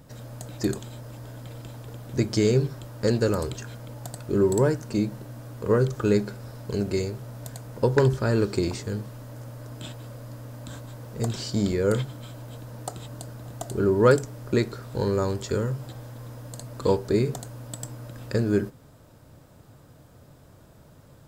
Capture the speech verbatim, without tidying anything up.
to the game and the launcher. You'll right click, right click on the game, open file location, and here we'll right click on launcher, copy, and we'll